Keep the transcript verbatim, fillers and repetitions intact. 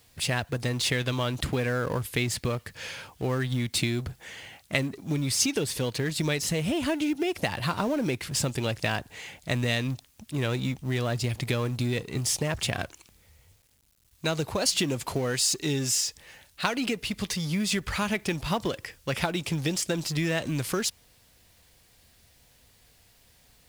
chat, but then share them on Twitter or Facebook or YouTube. And when you see those filters, you might say, hey, how did you make that? How, I want to make something like that. And then, you know, you realize you have to go and do it in Snapchat. Now, the question, of course, is how do you get people to use your product in public? Like, how do you convince them to do that in the first place?